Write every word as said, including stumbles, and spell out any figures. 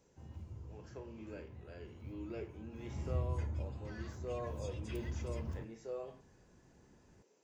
What song you like? Like you like English song or Malay song or Indian song, Chinese song?